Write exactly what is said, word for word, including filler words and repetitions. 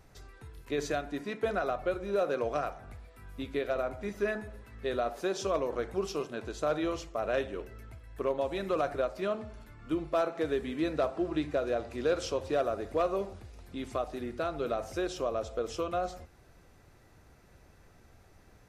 que se anticipen a la pérdida del hogar y que garanticen el acceso a los recursos necesarios para ello, promoviendo la creación de un parque de vivienda pública de alquiler social adecuado y facilitando el acceso a las personas